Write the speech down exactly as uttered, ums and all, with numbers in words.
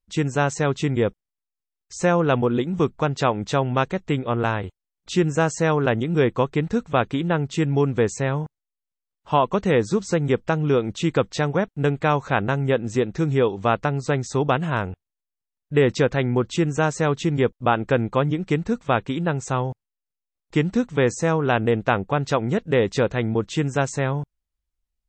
Chuyên gia ét e o chuyên nghiệp. ét e o là một lĩnh vực quan trọng trong marketing online. Chuyên gia ét e o là những người có kiến thức và kỹ năng chuyên môn về ét e o. Họ có thể giúp doanh nghiệp tăng lượng truy cập trang web, nâng cao khả năng nhận diện thương hiệu và tăng doanh số bán hàng. Để trở thành một chuyên gia ét e o chuyên nghiệp, bạn cần có những kiến thức và kỹ năng sau. Kiến thức về ét e o là nền tảng quan trọng nhất để trở thành một chuyên gia ét e o.